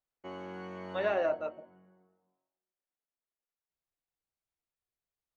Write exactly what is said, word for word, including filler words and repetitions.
मज़ा आ जाता था।